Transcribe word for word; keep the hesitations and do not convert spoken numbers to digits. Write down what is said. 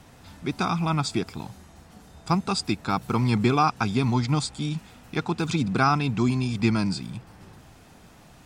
Vytáhla na světlo. Fantastika pro mě byla a je možností, jak otevřít brány do jiných dimenzí.